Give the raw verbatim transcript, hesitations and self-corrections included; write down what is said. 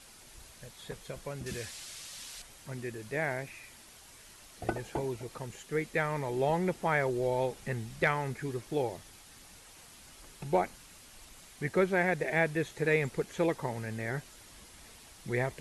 that sits up under the under the dash, and this hose will come straight down along the firewall and down through the floor. But because I had to add this today and put silicone in there, we have to